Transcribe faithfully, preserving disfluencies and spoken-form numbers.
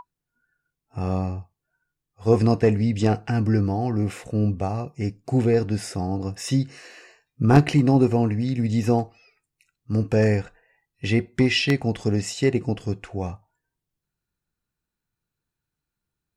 Ah, revenant à lui bien humblement, le front bas et couvert de cendres, si, m'inclinant devant lui, lui disant « Mon père, j'ai péché contre le ciel et contre toi.